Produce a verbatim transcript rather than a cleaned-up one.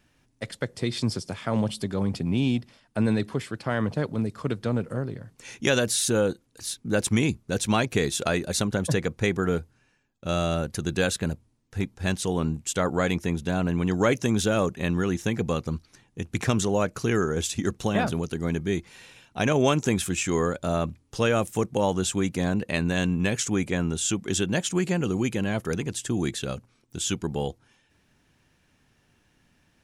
expectations as to how much they're going to need, and then they push retirement out when they could have done it earlier. Yeah, that's uh, that's me. That's my case. I, I sometimes take a paper to uh, to the desk and a p- pencil and start writing things down. And when you write things out and really think about them, it becomes a lot clearer as to your plans yeah. and what they're going to be. I know one thing's for sure, uh, playoff football this weekend, and then next weekend the Super – is it next weekend or the weekend after? I think it's two weeks out, the Super Bowl.